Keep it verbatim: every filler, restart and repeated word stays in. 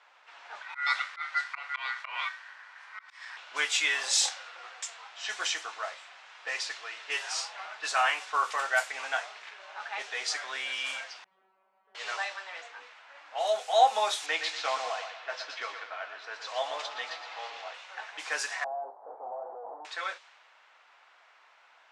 which is super, super bright. Basically, it's designed for photographing in the night. Okay. It basically, you know, light when there is none. All, almost makes its own light. That's the joke about it, is that it almost makes its own light. Okay. Because it has such a large to it.